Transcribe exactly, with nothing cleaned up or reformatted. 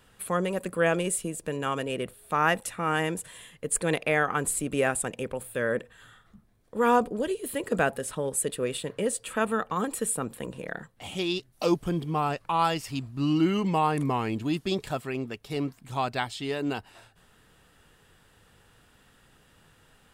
Performing at the Grammys. He's been nominated five times. It's going to air on C B S on April third. Rob, what do you think about this whole situation? Is Trevor onto something here? He opened my eyes. He blew my mind. We've been covering the Kim Kardashian